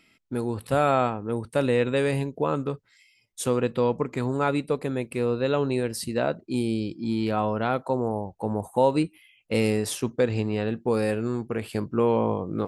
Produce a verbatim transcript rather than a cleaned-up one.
Me gusta, me gusta leer de vez en cuando, sobre todo porque es un hábito que me quedó de la universidad y, y ahora como, como hobby es súper genial el poder, mm, por ejemplo, no,